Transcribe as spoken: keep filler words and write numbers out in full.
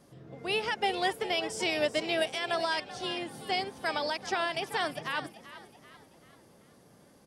We have been listening to the new Analog Keys synth from Elektron. It sounds absolutely